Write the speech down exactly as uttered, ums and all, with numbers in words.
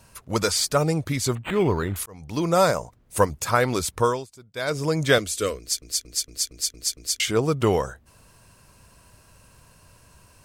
with a stunning piece of jewelry from Blue Nile. From timeless pearls to dazzling gemstones, she'll adore.